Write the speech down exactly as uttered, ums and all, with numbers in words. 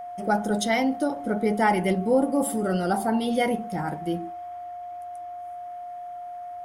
Nel Quattrocento proprietari del borgo furono la famiglia Riccardi.